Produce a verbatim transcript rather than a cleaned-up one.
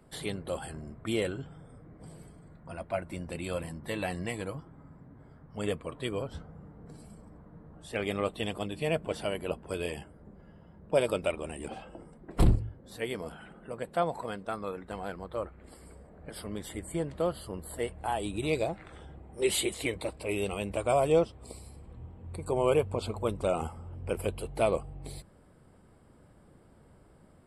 asientos en piel, con la parte interior en tela en negro, muy deportivos. Si alguien no los tiene en condiciones, pues sabe que los puede, puede contar con ellos. Seguimos. Lo que estamos comentando del tema del motor es un mil seiscientos, un C A Y, mil seiscientos tres de noventa caballos, que como veréis pues se encuentra en perfecto estado.